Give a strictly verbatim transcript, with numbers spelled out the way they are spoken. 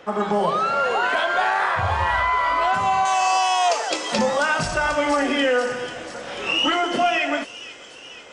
Boy. Come back! The last time we were here, we were playing with